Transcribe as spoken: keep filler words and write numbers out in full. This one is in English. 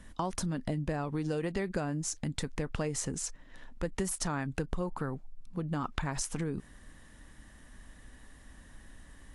Altamont and Bell reloaded their guns and took their places, but this time the poker would not pass through.